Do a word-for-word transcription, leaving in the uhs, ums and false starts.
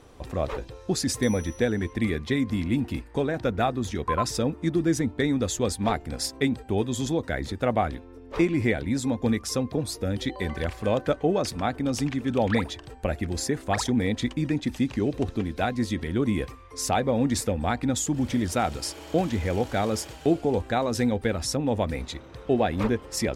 Frota. O sistema de telemetria J D-Link coleta dados de operação e do desempenho das suas máquinas em todos os locais de trabalho. Ele realiza uma conexão constante entre a frota ou as máquinas individualmente, para que você facilmente identifique oportunidades de melhoria, saiba onde estão máquinas subutilizadas, onde relocá-las ou colocá-las em operação novamente, ou ainda se as